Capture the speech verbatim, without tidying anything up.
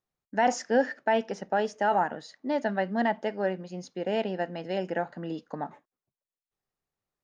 Värske õhk, päikesepaiste, avarus - need on vaid mõned tegurid, mis inspireerivad meid veelgi rohkem liikuma.